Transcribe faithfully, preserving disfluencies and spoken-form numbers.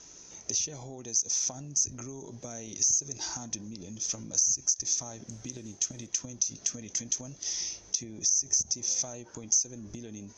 The shareholders' funds grew by seven hundred million dollars from sixty-five billion dollars in twenty twenty to twenty twenty-one to sixty-five point seven billion dollars